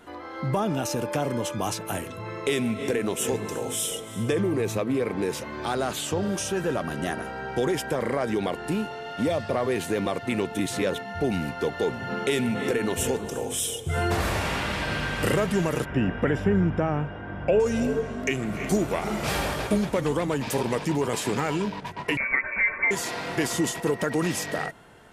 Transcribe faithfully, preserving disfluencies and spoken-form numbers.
van a acercarnos más a Él. Entre nosotros, de lunes a viernes a las once de la mañana, por esta Radio Martí y a través de martí noticias punto com. Entre nosotros. Radio Martí presenta Hoy en Cuba, un panorama informativo nacional en de sus protagonistas.